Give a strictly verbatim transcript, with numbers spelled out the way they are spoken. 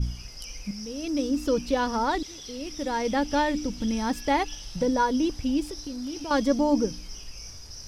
में नेईं सोचेआ हा जे एह् कराए दा घर तुप्पने आस्तै दलाली फीस किन्नी वाजब होग!